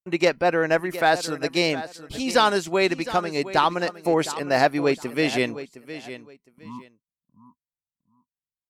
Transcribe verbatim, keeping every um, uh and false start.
to get better in every facet of the game. He's on his way to becoming a dominant force in the heavyweight division.